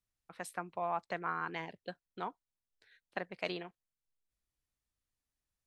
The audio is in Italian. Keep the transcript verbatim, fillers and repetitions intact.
una festa un po' a tema nerd, no? Sarebbe carino.